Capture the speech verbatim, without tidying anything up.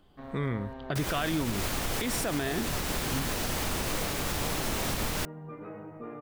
अधिकारियों में इस समय